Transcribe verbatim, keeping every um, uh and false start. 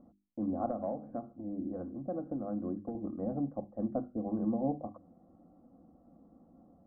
Im Jahr darauf schafften sie ihren internationalen Durchbruch mit mehreren Top-Ten-Platzierungen im Europacup.